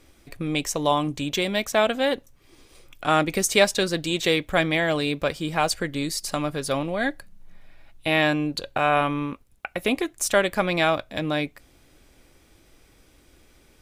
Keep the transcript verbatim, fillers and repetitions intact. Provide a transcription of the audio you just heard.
makes a long D J mix out of it. Uh, because Tiesto's a D J primarily, but he has produced some of his own work. And um, I think it started coming out in like